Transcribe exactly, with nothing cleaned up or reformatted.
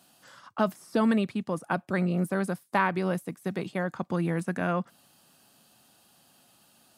of so many people's upbringings. There was a fabulous exhibit here a couple of years ago